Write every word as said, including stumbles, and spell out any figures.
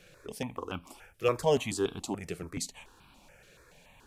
think about them. But ontology is a, a totally different beast.